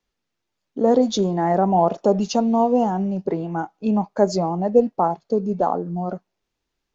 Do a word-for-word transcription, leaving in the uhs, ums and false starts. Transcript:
La regina era morta diciannove anni prima, in occasione del parto di Dalmor.